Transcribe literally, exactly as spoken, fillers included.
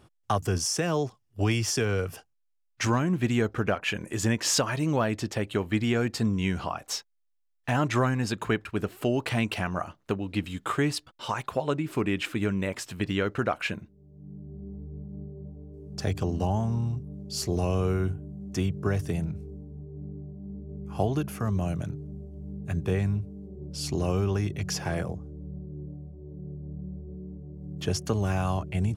Others sell, we serve. Drone video production is an exciting way to take your video to new heights. Our drone is equipped with a four K camera that will give you crisp, high-quality footage for your next video production. Take a long, slow, deep breath in. Hold it for a moment, and then slowly exhale. Just allow any